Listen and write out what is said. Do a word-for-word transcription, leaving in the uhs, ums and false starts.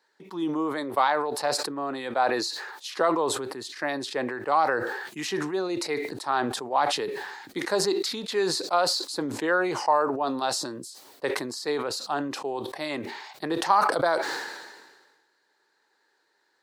deeply moving viral testimony about his struggles with his transgender daughter, you should really take the time to watch it because it teaches us some very hard-won lessons that can save us untold pain. And to talk about